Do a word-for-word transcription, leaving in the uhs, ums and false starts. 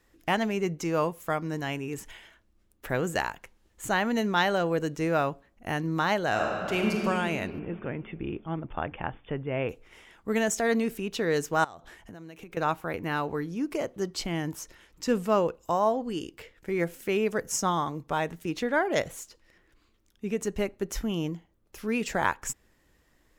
animated duo from the nineties, Prozac. Simon and Milo were the duo, and Milo, James Bryan, is going to be on the podcast today. We're going to start a new feature as well, and I'm going to kick it off right now, where you get the chance to vote all week for your favorite song by the featured artist. You get to pick between three tracks.